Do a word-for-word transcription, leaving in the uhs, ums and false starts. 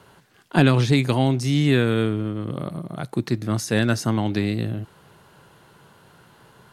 Alors, j'ai grandi euh, à côté de Vincennes, à Saint-Mandé.